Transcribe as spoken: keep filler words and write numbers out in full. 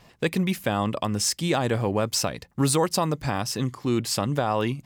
that can be found on the Ski Idaho website. Resorts on the pass include Sun Valley